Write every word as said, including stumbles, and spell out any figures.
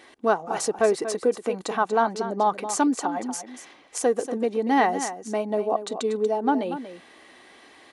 Well, I suppose it's a good thing to have land in the market sometimes, so that the millionaires may know what to do with their money.